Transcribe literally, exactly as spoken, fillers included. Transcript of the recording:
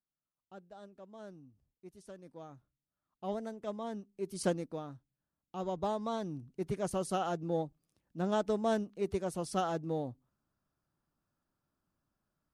Addaan ka man, iti sanikwa. Awanan ka man, iti sanikwa. Ababa man, iti kasasaad mo. Nangato man, iti kasasaad mo.